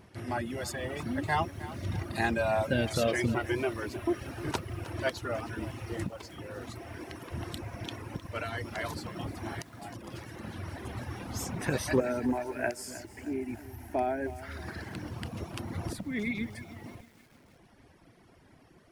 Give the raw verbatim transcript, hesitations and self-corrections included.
my U S A account and uh, That's change awesome. my V I N numbers. Extra one hundred eighty bucks a year or something. But I, I also want my, my Tesla Model S P eighty-five. Sweet.